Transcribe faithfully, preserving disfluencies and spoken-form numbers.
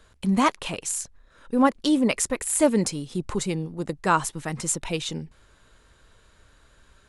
In that case, we might even expect seventy, he put in with a gasp of anticipation.